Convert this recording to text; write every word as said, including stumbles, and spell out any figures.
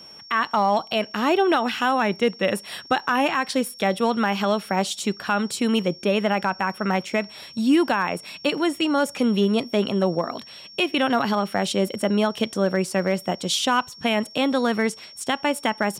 at all. And I don't know how I did this, but I actually scheduled my HelloFresh to come to me the day that I got back from my trip. You guys, it was the most convenient thing in the world. If you don't know what HelloFresh is, it's a meal kit delivery service that just shops, plans, and delivers step-by-step recipes